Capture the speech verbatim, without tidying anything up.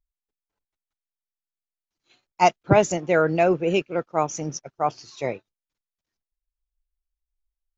At present there are no vehicular crossings across the strait.